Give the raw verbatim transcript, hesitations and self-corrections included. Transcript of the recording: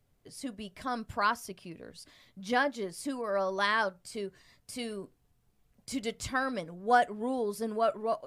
who become prosecutors, judges who are allowed to to to determine what rules and what ro-